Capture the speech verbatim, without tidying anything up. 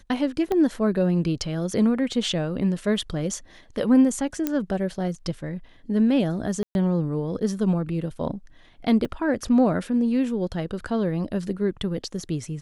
I have given the foregoing details in order to show, in the first place, that when the sexes of butterflies differ, the male, as a general rule, is the more beautiful, and departs more from the usual type of coloring of the group to which the species